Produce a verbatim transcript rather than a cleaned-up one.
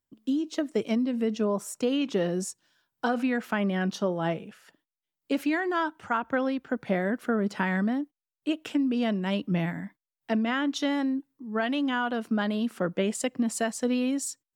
each of the individual stages of your financial life. If you're not properly prepared for retirement, it can be a nightmare. Imagine running out of money for basic necessities